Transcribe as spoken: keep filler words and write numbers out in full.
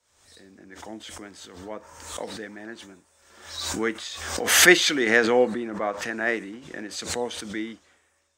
and, and the consequences of what of their management, which officially has all been about ten eighty, and it's supposed to be